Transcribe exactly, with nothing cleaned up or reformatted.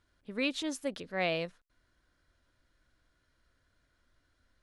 He reaches the grave.